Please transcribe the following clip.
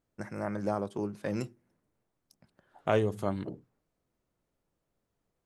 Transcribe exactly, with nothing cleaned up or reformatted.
ان احنا نعمل ده على طول، فاهمني؟ ايوه فاهم.